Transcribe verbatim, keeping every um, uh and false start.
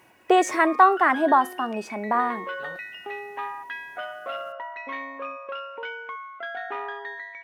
ดิฉันต้องการให้บอสฟังดิฉันบ้าง